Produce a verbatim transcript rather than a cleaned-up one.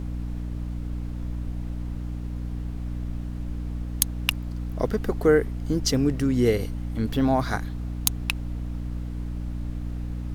Opepekwer nchemudu ye mpem oha.